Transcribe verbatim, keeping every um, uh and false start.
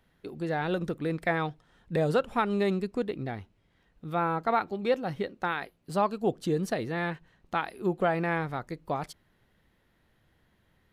cái giá lương thực lên cao đều rất hoan nghênh cái quyết định này. Và các bạn cũng biết là hiện tại do cái cuộc chiến xảy ra tại Ukraine và cái quá